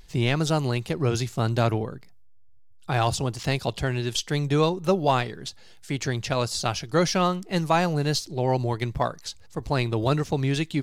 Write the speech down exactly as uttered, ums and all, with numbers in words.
the Amazon link at rosie fund dot org. I also want to thank alternative string duo The Wires, featuring cellist Sasha Groshong and violinist Laurel Morgan Parks, for playing the wonderful music you